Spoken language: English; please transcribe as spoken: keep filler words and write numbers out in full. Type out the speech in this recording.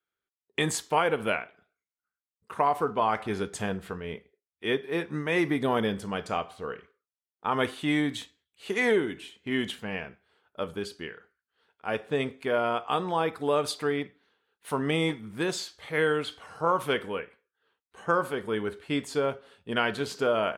In spite of that, Crawford Bach is a ten for me. It it may be going into my top three. I'm a huge, huge, huge fan of this beer. I think, uh, unlike Love Street, for me, this pairs perfectly, perfectly with pizza. You know, I just, uh,